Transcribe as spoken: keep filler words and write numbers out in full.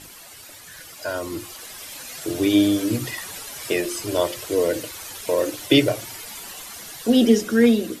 Um, weed is not good for the fever. Weed is green.